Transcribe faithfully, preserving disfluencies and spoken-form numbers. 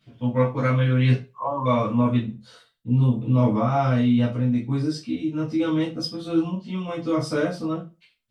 Vou procurar melhorias novas, novi- ino- inovar e aprender coisas que antigamente as pessoas não tinham muito acesso, né?